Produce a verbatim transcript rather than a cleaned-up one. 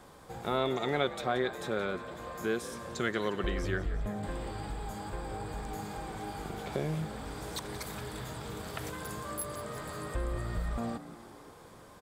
Um, I'm gonna tie it to this to make it a little bit easier. Okay.